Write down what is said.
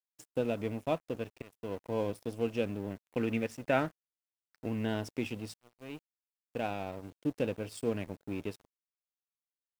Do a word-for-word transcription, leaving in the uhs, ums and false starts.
l'abbiamo fatto perché sto, co- sto svolgendo con l'università una specie di survey tra tutte le persone con cui riesco